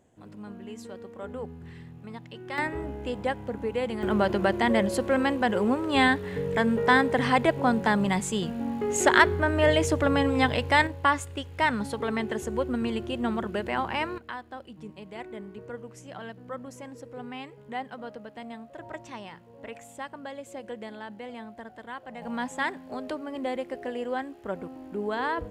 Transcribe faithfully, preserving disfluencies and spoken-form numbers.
untuk membeli suatu produk. Minyak ikan tidak berbeda dengan obat-obatan dan suplemen pada umumnya, rentan terhadap kontaminasi. Saat memilih suplemen minyak ikan, pastikan suplemen tersebut memiliki nomor B P O M atau izin edar dan diproduksi oleh produsen suplemen dan obat-obatan yang terpercaya. Periksa kembali segel dan label yang tertera pada kemasan untuk menghindari kekeliruan produk. dua